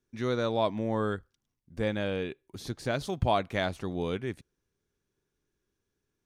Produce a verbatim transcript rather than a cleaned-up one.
enjoy that a lot more than a successful podcaster would. If